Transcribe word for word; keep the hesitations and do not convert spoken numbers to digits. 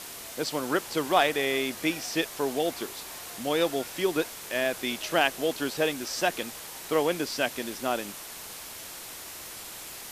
This one ripped to right, a base hit for Wolters. Moya will field it at the track. Wolters heading to second. Throw into second is not in